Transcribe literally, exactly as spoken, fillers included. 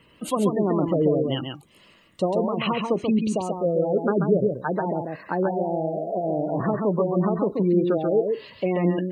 A funny thing I'm going to tell you right now. To all my Hatzell peeps out there, right? I get it. I got a, I got a, a Hatzell brand, Hatzell fuse, right? And